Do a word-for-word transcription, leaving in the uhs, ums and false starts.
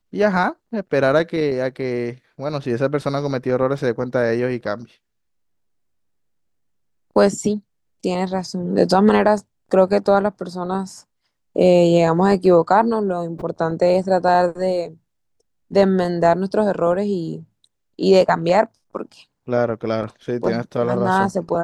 Y ajá, esperar a que, a que, bueno, si esa persona ha cometido errores se dé cuenta de ellos y cambie. Pues sí, tienes razón. De todas maneras, creo que todas las personas eh, llegamos a equivocarnos. Lo importante es tratar de, de enmendar nuestros errores y, y de cambiar, porque Claro, claro, sí, pues tienes toda la más nada razón. se puede